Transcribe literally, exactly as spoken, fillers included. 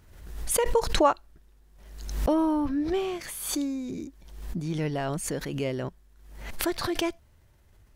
C'est pour toi. Oh, merci, dit Lola en se régalant. Votre gâteau